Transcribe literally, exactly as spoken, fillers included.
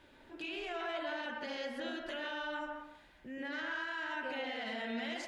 ki oj la te zutra na